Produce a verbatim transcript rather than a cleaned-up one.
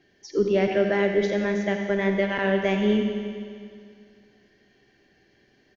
مسئولیت را برداشت مصرف کننده قرار دهیم.